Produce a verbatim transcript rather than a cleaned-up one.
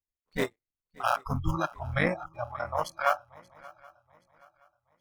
che a condurla con me abbiamo la nostra